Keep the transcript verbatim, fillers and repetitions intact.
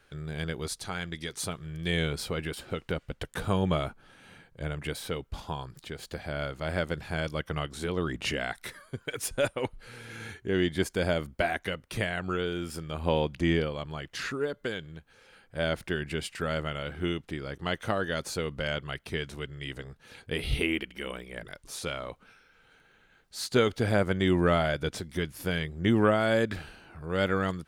and, and it was time to get something new. So I just hooked up a Tacoma, and I'm just so pumped just to have, I haven't had like an auxiliary jack. That's how, I mean, just to have backup cameras and the whole deal. I'm like tripping after just driving a hoopty. Like my car got so bad, my kids wouldn't even, they hated going in it. So stoked to have a new ride. That's a good thing. New ride right around the